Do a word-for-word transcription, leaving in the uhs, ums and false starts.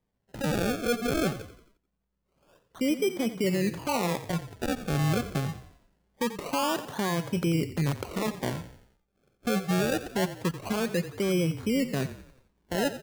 Please detective and call a person missing. Required call to be an apostle. His work was to tell the story of Jesus.